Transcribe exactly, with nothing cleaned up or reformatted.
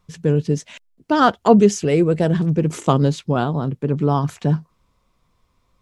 possibilities. But obviously, we're going to have a bit of fun as well and a bit of laughter.